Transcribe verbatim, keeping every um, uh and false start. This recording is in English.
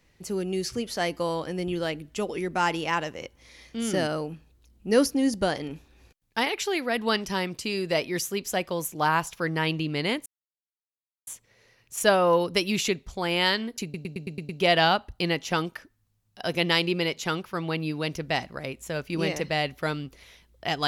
into a new sleep cycle, and then you like jolt your body out of it. Mm. So no snooze button. I actually read one time too that your sleep cycles last for ninety minutes. So that you should plan to get up in a chunk, like a ninety minute chunk from when you went to bed, right? So if you went yeah. to bed from at like